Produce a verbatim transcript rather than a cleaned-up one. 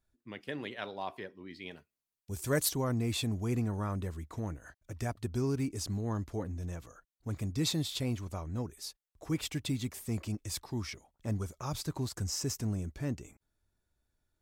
McKinley out of Lafayette, Louisiana. With threats to our nation waiting around every corner, adaptability is more important than ever. When conditions change without notice, quick strategic thinking is crucial. And with obstacles consistently impending,